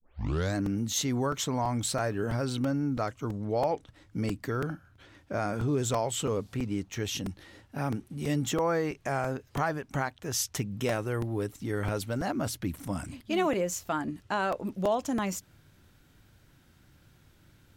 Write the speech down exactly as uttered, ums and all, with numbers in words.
And she works alongside her husband, Doctor Walt Meeker, uh, who is also a pediatrician. Um, you enjoy uh, private practice together with your husband. That must be fun. You know, it is fun. Uh, Walt and I